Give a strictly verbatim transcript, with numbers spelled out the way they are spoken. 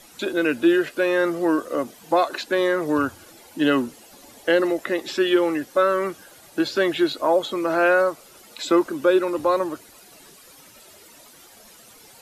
sitting in a deer stand, where a box stand where, you know, animal can't see you on your phone. This thing's just awesome to have. Soaking bait on the bottom of